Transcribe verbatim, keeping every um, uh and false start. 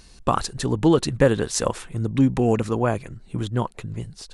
But until the bullet embedded itself in the blue board of the wagon, he was not convinced.